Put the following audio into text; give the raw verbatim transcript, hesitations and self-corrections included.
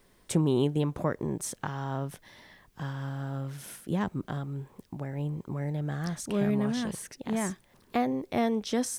to me the importance of of yeah um wearing wearing a mask, wearing a mask, yes. yeah, and and just